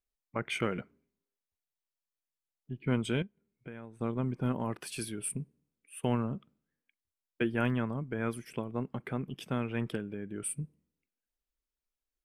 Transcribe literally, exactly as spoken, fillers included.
Bak şöyle. İlk önce beyazlardan bir tane artı çiziyorsun. Sonra ve yan yana beyaz uçlardan akan iki tane renk elde ediyorsun.